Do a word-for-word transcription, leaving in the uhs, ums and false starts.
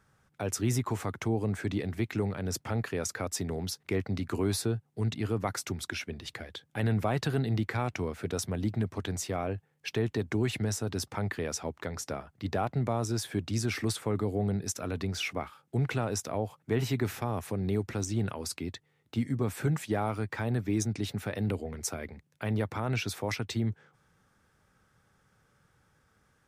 Als Risikofaktoren für die Entwicklung eines Pankreaskarzinoms gelten die Größe und ihre Wachstumsgeschwindigkeit. Einen weiteren Indikator für das maligne Potenzial stellt der Durchmesser des Pankreashauptgangs dar. Die Datenbasis für diese Schlussfolgerungen ist allerdings schwach. Unklar ist auch, welche Gefahr von Neoplasien ausgeht, die über fünf Jahre keine wesentlichen Veränderungen zeigen. Ein japanisches Forscherteam